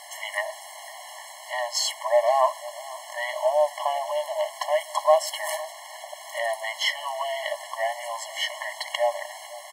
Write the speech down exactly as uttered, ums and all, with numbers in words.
See that? And spread out. They all pile in in a tight cluster, and they chew away at the granules of sugar together.